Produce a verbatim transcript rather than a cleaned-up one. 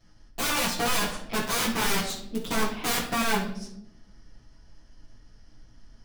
Anna's wife and entourage became her parents.